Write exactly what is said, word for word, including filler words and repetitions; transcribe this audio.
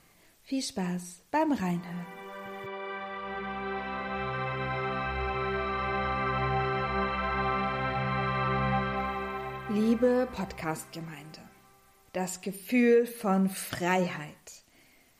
Viel Spaß beim Reinhören. Liebe Podcast-Gemeinde, das Gefühl von Freiheit,